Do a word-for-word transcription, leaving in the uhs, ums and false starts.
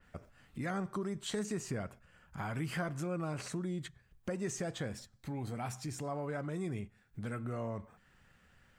Jan Kuric šesťdesiat a Richard Zelenáš Sulíč päťdesiatšesť plus Rastislavovia meniny Drgon.